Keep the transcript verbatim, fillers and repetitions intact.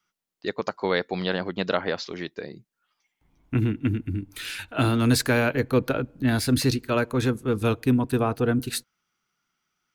jako takový je poměrně hodně drahý a složitý. Mm, mm, mm. No dneska jako ta, já jsem si říkal, jako, že velkým motivátorem těch